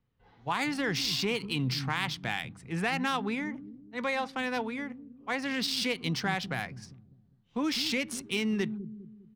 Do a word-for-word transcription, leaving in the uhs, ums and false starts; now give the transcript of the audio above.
Why is there shit in trash bags? Is that not weird? Anybody else finding that weird? Why is there just shit in trash bags? Who shits in the